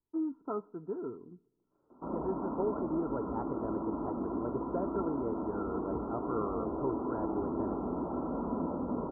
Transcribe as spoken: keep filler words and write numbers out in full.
What are you supposed to do? Yeah, there's this whole idea of like academic integrity, like especially at your like upper postgraduate kind of